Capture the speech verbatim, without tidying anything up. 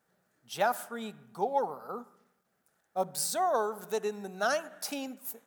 Jeffrey Gorer, observed that in the nineteenth